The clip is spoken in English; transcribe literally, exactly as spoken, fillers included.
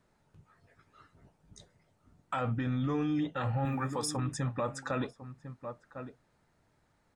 I've been lonely and hungry for something practically.